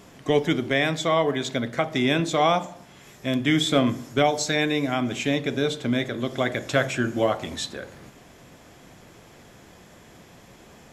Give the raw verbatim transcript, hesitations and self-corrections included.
go through the bandsaw. We're just going to cut the ends off and do some belt sanding on the shank of this to make it look like a textured walking stick.